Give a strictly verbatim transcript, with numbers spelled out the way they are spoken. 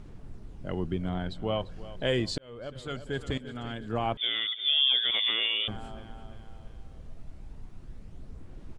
That would be nice. Well, hey, so episode fifteen tonight dropped.